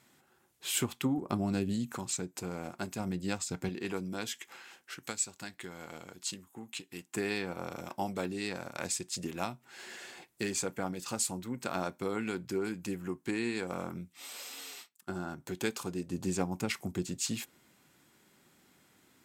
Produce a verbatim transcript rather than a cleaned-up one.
Surtout, à mon avis, quand cet euh, intermédiaire s'appelle Elon Musk, je suis pas certain que euh, Tim Cook était euh, emballé à, à cette idée-là. Et ça permettra sans doute à Apple de développer euh, un, peut-être des, des, des avantages compétitifs